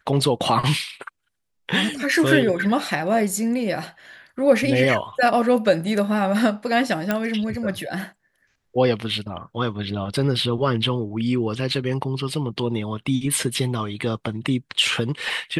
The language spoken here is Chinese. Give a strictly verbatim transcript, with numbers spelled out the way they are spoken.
工作狂。啊，他是不所以是有什么海外经历啊？如果是一直生没有，活在澳洲本地的话，不敢想象为什么会这么卷。我也不知道，我也不知道，真的是万中无一。我在这边工作这么多年，我第一次见到一个本地纯就